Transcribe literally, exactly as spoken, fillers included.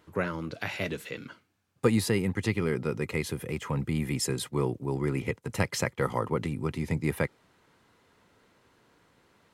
ground ahead of him. But you say, in particular, that the case of H one B visas will will really hit the tech sector hard. What do you, what do you think the effect